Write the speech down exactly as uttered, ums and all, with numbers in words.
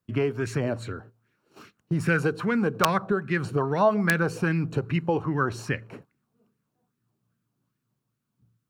He gave this answer. He says, it's when the doctor gives the wrong medicine to people who are sick.